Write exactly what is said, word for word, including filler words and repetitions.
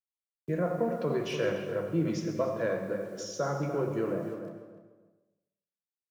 Il rapporto che c'è tra Beavis e Butt-Head è sadico e violento.